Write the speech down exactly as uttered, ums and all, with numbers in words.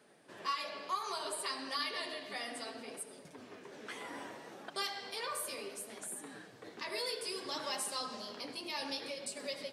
I almost have nine hundred friends on Facebook. But in all seriousness, I really do love West Albany and think I would make a terrific